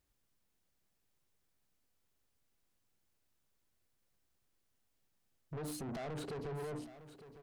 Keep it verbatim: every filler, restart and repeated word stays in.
بص انت عارف كده كده